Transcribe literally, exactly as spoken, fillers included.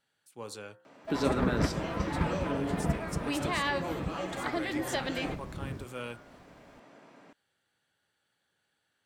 This was a... Bizarre the medicine. We have one hundred seventy... What kind of a...